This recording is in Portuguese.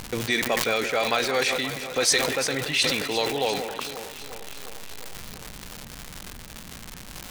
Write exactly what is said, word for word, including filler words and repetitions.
o Dinheiro e Papel já, mas eu acho que vai ser completamente distinto logo logo.